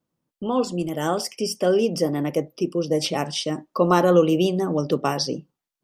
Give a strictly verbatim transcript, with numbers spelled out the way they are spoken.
Molts minerals cristal·litzen en aquest tipus de xarxa, com ara l'olivina o el topazi.